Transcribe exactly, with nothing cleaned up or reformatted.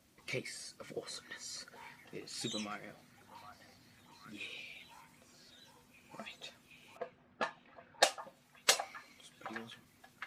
case of awesomeness is Super Mario. Yeah. Right. It's pretty awesome.